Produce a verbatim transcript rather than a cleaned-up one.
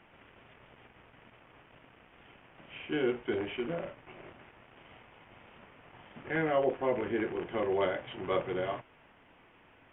should finish it up. And I will probably hit it with a total wax and buff it out.